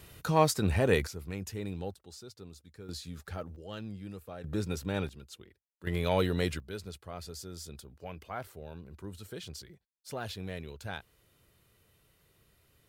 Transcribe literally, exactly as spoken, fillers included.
Cost and headaches of maintaining multiple systems because you've got one unified business management suite. Bringing all your major business processes into one platform improves efficiency, slashing manual tasks.